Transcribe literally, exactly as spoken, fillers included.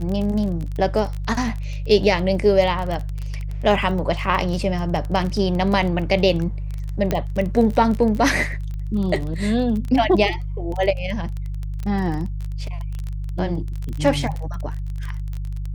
นิ่งๆแล้วก็อาอีกอย่างหนึ่งคือเวลาแบบเราทำหมูกระทะอย่างงี้ใช่ไหมคะแบบบางทีน้ำมันมันกระเด็นมันแบบมันปุ้งปังอืมๆช้อนยาถูอะไรอย่างเงี้ยค่ะอาใช่ตอือนชอบชาม บูมากกว่าค่ะ